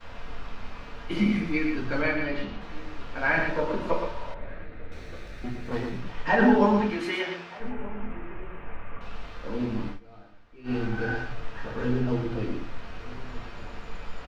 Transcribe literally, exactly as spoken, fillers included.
كتير. تمام ماشي. انا عايز توقيت فقط. هل هو هرمون الجنسيه؟ ايه ده؟ طيب